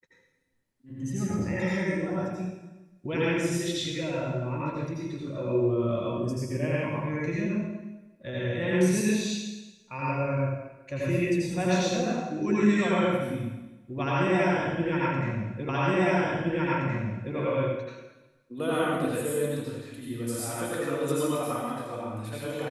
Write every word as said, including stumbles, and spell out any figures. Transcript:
انت سيبك من اي حاجه دلوقتي، واعمل سيرش كده لو عندك تيك توك او او انستجرام او حاجه كده. آه، اعمل سيرش على كافيه اسمه فرشه وقول لي ايه رايك فيه، وبعديها اخبرني عن الكلام، بعديها اخبرني عن الكلام، ايه رايك؟ والله يا عم ده كفايه اللي انت بتحكيه، بس على فكره انا لازم اطلع معاك طبعا، ده شكلك